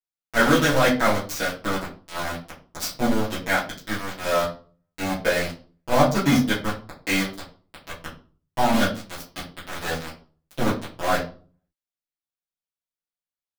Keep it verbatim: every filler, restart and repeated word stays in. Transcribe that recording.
I really like how it's centered on the school, the cafeteria, food bank. Lots of these different behaviors, comments, sorts of life.